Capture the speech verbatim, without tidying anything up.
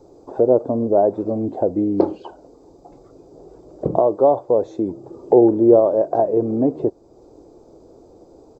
مغفرة و اجر کبیر. آگاه باشید اولیاء ائمه که